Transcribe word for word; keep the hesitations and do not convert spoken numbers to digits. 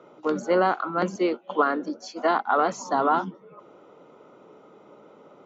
Mozilla amaze kubandikira abasaba